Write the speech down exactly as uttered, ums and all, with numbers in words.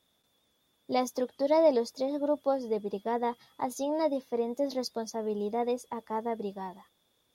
La estructura de los tres grupos de brigada asigna diferentes responsabilidades a cada brigada.